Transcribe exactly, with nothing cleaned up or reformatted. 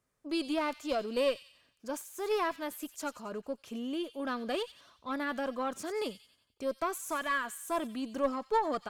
विद्यार्थीहरूले जसरी आफ्ना शिक्षकहरूको खिल्ली उडाउँदै अनादर गर्छन् नि त्यो त सरासर विद्रोह पो हो त।